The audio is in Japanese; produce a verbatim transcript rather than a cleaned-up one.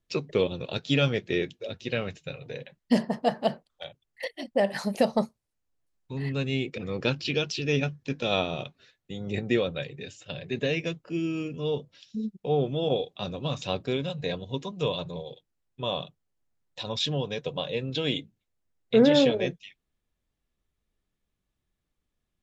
ちょっとあの諦めて、諦めてたので、はい、なるほど。そんなにあのガチガチでやってた人間ではないです。はい。で、大学の方も、あの、まあ、サークルなんで、もうほとんど、あの、まあ、楽しもうねと、まあ、エンジョイ、エうンジョイしようねっん。ていう